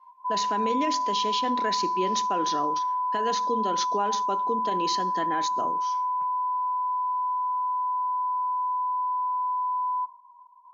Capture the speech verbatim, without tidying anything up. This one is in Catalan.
Les femelles teixeixen recipients pels ous, cadascun dels quals pot contenir centenars d'ous.